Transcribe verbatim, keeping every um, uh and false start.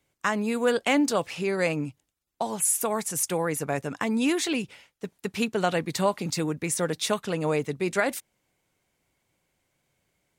and you will end up hearing all sorts of stories about them. And usually the, the people that I'd be talking to would be sort of chuckling away. They'd be dreadful.